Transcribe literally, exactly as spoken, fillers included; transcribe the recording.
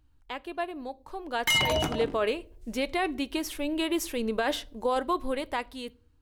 একেবারে মোক্ষম গাছটায় ঝুলে পড়ে, যেটার দিকে শৃঙ্গেরি শ্রীনিবাস গর্ব ভরে তাকিয়ে।